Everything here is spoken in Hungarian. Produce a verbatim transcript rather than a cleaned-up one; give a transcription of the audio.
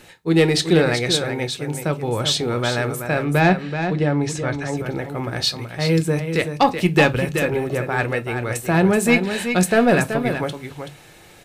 Ugyanis különleges vendégként Szabó Orsi ül velem szembe, ugye a Miss World Hungary-nek a második helyezettje, aki Debreceni, ugye vármegyénkből származik, aztán vele fogjuk most